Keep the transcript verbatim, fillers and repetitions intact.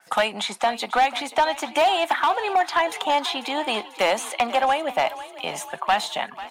Clayton, she's done it to Greg, she's done it to Dave. How many more times can she do the, this and get away with it, is the question.